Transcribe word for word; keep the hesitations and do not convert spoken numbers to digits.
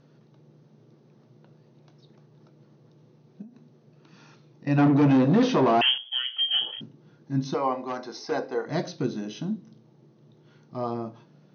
And I'm going to initialize, and so I'm going to set their X position. Uh,